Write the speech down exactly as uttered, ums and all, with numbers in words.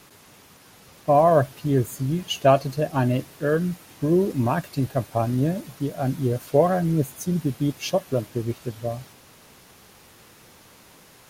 Bar plc startete eine Irn-Bru-Marketingkampagne, die an ihr vorrangiges Zielgebiet Schottland gerichtet war.